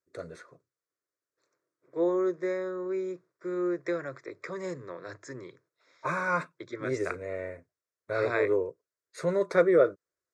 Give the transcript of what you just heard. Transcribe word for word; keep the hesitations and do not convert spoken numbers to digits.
たんですか？ゴールデンウィークではなくて、去年の夏にああ、行きまいいしですた。ね。なるはい。ほど。その旅は